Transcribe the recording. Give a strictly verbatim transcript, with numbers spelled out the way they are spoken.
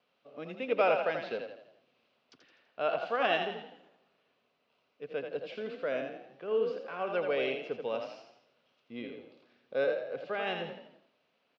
when you think about a friendship, uh, a friend, if a, a true friend, goes out of their way to bless you. Uh, a friend